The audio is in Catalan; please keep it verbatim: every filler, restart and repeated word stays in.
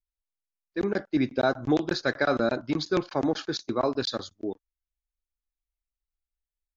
Té una activitat molt destacada dins del famós Festival de Salzburg.